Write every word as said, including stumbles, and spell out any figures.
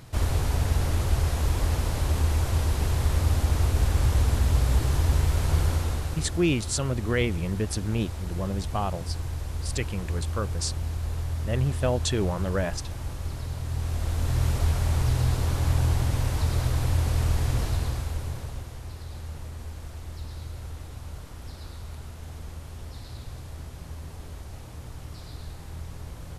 He squeezed some of the gravy and bits of meat into one of his bottles, sticking to his purpose. Then he fell to on the rest.